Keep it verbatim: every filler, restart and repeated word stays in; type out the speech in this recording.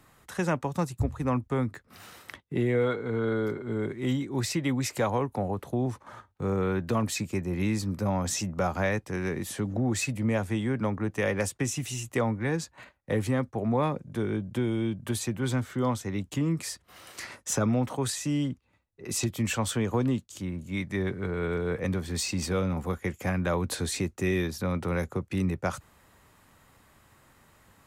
très importantes, y compris dans le punk. Et, euh, euh, et aussi Lewis Carroll qu'on retrouve euh, dans le psychédélisme, dans Syd Barrett, euh, ce goût aussi du merveilleux de l'Angleterre. Et la spécificité anglaise, elle vient pour moi de, de, de ces deux influences. Et les Kinks, ça montre aussi, c'est une chanson ironique qui guide euh, End of the Season, on voit quelqu'un de la haute société dont, dont la copine est partie